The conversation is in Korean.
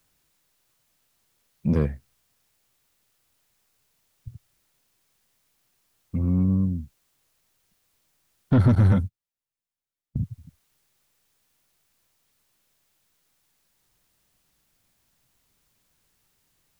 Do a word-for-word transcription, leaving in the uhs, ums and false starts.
네. 음.